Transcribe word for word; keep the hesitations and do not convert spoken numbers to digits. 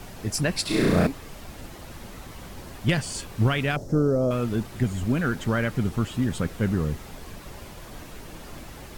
It's next year, right? Yes, right after, uh, because it's winter, it's right after the first year. It's like February.